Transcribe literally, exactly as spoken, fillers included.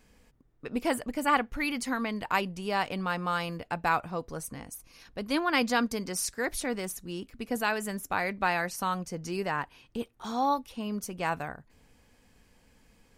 because because I had a predetermined idea in my mind about hopelessness. But then when I jumped into scripture this week, because I was inspired by our song to do that, it all came together.